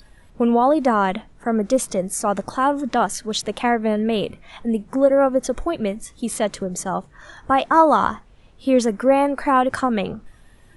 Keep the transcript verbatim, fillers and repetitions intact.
When Wally Dodd, from a distance, saw the cloud of dust which the caravan made, and the glitter of its appointments, he said to himself, "By Allah! Here's a grand crowd coming."